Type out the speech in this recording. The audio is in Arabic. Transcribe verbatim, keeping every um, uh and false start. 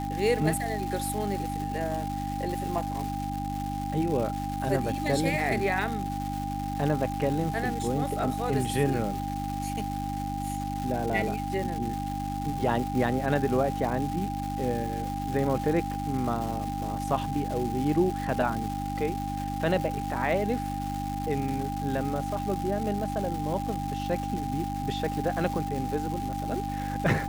غير إمم. مثلًا الجرسون اللي في ال اللي في المطعم. أيوه، أنا فدي باتكلّم في مشاعر ال يا عم. أنا باتكلّم في أنا مش الpoint موافقة in in خالص دي. general. لا، لا، يعني لأ، إيه general؟ ال يعني يعني أنا دلوقتي عندي آآ زي ما قُلت لِك مع مع صاحبي أو غيره خدعني، أوكي، فأنا بقيت عارف إن لمّا صاحبك بيعمل مثلًا مواقف بالشكل دي بالشكل ده، أنا كنت invisible مثلًا